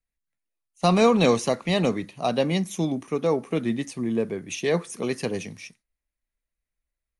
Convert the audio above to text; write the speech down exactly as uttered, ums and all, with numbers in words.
სამეურნეო საქმიანობით ადამიანს სულ უფრო და უფრო დიდი ცვლილებები შეაქვს წყლის რეჟიმში.